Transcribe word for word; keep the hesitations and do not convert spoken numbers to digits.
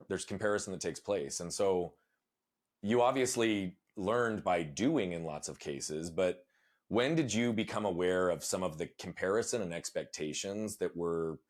There's comparison that takes place. And so you obviously learned by doing in lots of cases, but when did you become aware of some of the comparison and expectations that were